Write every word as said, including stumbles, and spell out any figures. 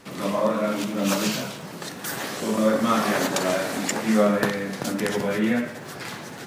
La palabra de la cultura en la mesa. Una vez más, de la iniciativa de Santiago Badía.